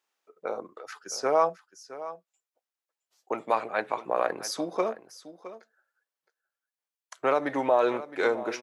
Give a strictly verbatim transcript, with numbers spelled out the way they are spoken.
ähm, Friseur und machen einfach mal eine Suche. Nur damit du mal ein äh,